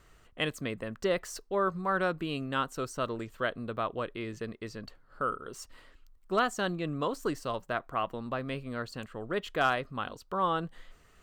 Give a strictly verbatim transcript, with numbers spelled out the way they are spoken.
And it's made them dicks, or Marta being not so subtly threatened about what is and isn't hers. Glass Onion mostly solves that problem by making our central rich guy, Miles Braun,